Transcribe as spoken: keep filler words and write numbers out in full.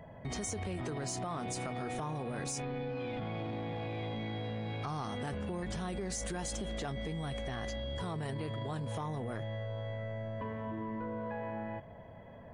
Anticipate the response from her followers. "Ah, that poor tiger's dressed if jumping like that," commented one follower.